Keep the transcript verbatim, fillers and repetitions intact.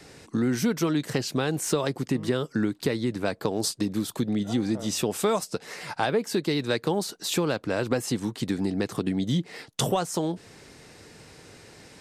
Le jeu de Jean-Luc Reichmann sort, écoutez bien, le cahier de vacances des douze coups de midi aux éditions First. Avec ce cahier de vacances sur la plage, bah c'est vous qui devenez le maître du midi. trois cents